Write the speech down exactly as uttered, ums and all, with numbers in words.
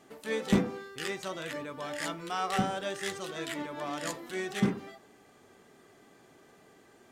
fusil. Ils sont depuis le bois, camarades, ils sont depuis le bois, donc fusil.